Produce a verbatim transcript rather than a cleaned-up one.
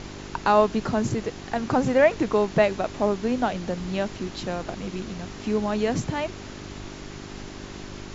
I will be consider I'm considering to go back but probably not in the near future but maybe in a few more years time